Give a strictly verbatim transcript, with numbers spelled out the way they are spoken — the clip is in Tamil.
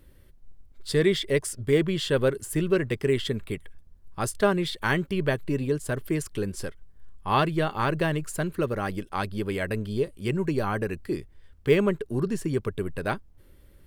செரிஷ்எக்ஸ் baby shower silver decoration kit, astonish antibacterial surface cleanser, Arya organic சன்ஃப்லவர் oil ஆகியவை அடங்கிய என்னுடைய ஆர்டருக்கு பேமென்ட் உறுதிசெய்யப்பட்டு விட்டதா?